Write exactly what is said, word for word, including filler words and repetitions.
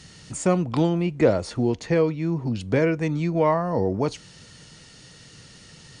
Some gloomy Gus who will tell you who's better than you are or what's